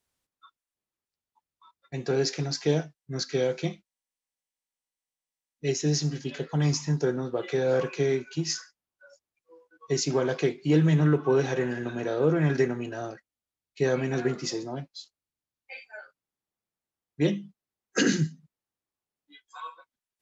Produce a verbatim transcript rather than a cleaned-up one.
Entonces, ¿qué nos queda? Nos queda que este se simplifica con este, entonces nos va a quedar que X es igual a qué. Y el menos lo puedo dejar en el numerador o en el denominador. Queda menos veintiséis novenos. Bien.